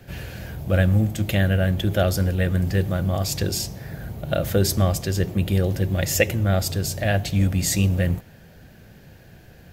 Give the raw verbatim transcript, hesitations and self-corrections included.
But I moved to Canada in two thousand eleven, did my master's, uh, first master's at McGill, did my second master's at U B C in Vancouver.